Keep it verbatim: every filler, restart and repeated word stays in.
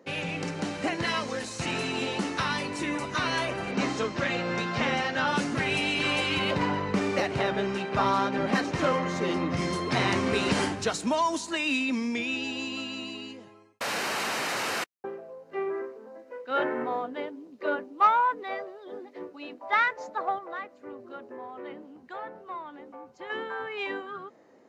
And now we're seeing eye to eye. It's so great we can agree that Heavenly Father has chosen you and me, just mostly me. Good morning, good morning. We've danced the whole night through. Good morning, good morning to you.